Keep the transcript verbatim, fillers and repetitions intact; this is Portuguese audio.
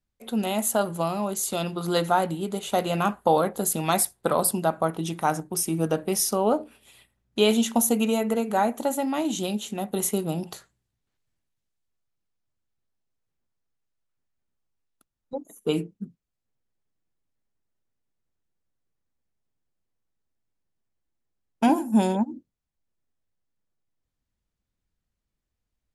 né? Essa van ou esse ônibus levaria, e deixaria na porta, assim, o mais próximo da porta de casa possível da pessoa. E aí a gente conseguiria agregar e trazer mais gente, né, para esse evento. Perfeito. Uhum.